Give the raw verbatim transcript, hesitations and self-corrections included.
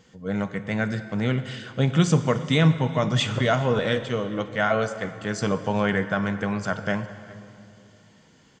o en lo que tengas disponible, o incluso por tiempo, cuando yo viajo, de hecho, lo que hago es que el queso lo pongo directamente en un sartén.